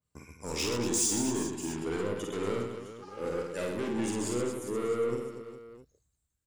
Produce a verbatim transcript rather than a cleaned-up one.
en juin ici, et puis vous allez voir tout à l'heure, euh, Hervé, Louis-Joseph, euh,